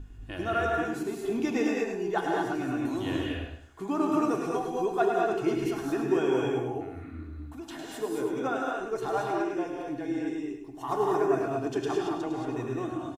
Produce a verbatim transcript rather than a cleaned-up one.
예. 그 나라의 그리스도인이 공개되는 일이 아니야, 상에는. 예, 예. 그거는 그러니까 그거, 그거까지는 개입해서 안 되는 거예요. 음. 그게 자연스러운 거예요. 우리가, 우리가 사람이 굉장히 그 과로를 해가지고 며칠 잠을 못 자고 하게 되면은